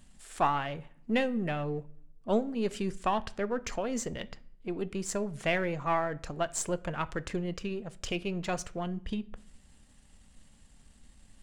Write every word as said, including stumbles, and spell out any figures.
Fie, no, no, only if you thought there were toys in it, it would be so very hard to let slip an opportunity of taking just one peep.